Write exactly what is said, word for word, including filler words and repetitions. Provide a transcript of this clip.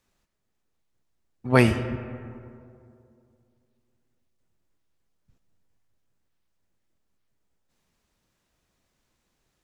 वही।